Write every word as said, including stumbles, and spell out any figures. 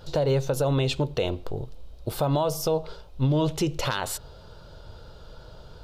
tarefas ao mesmo tempo, o famoso multitask.